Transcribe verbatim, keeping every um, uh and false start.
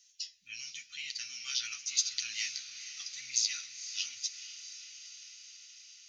Le nom du prix est un hommage à l'artiste italienne Artemisia Gentil.